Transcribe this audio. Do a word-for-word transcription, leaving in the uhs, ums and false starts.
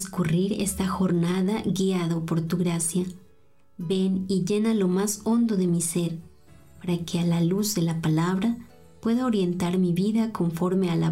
transcurrir esta jornada guiado por tu gracia. Ven y llena lo más hondo de mi ser, para que a la luz de la palabra pueda orientar mi vida conforme a la